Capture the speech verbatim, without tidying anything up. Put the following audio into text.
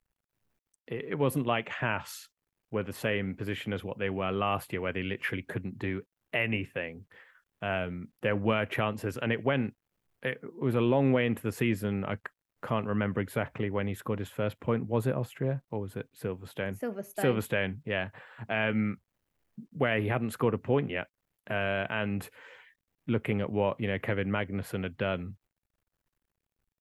it, it wasn't like Haas were the same position as what they were last year, where they literally couldn't do anything. Um, there were chances, and it went. It was a long way into the season. I can't remember exactly when he scored his first point. Was it Austria or was it Silverstone? Silverstone. Silverstone, yeah. Um, where he hadn't scored a point yet, uh, and looking at what you know Kevin Magnussen had done,